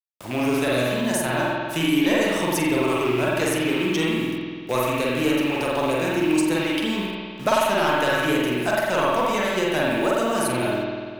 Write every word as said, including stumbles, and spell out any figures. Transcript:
منذ ثلاثين سنة في إيلاء الخبز دوره المركزي من جديد، وفي تلبية متطلبات المستهلكين بحثاً عن تغذية أكثر طبيعية وتوازناً.